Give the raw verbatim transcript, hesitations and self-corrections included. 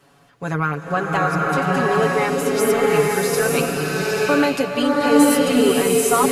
with around one thousand fifty milligrams of sodium per serving. Fermented bean paste stew and soft